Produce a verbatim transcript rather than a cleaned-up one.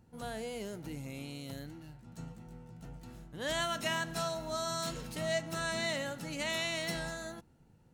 My empty hand. Now I got no one to take my empty hand.